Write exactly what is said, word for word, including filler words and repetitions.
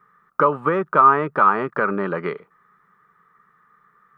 کوے کائیں کائیں کرنے لگے۔